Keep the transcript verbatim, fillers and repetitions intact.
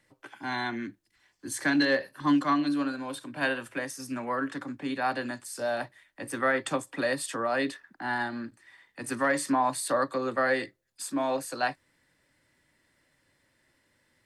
Um, it's kind of Hong Kong is one of the most competitive places in the world to compete at, and it's uh, it's a very tough place to ride. Um, it's a very small circle, a very small select